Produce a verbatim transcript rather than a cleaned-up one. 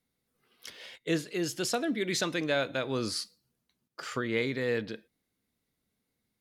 Is is the Southern Beauty something that that was created